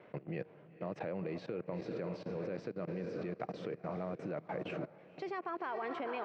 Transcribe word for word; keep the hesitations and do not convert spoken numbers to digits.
里面，然后采用雷射的方式将石头在肾脏里面直接打碎，然后让它自然排出。这项方法完全没有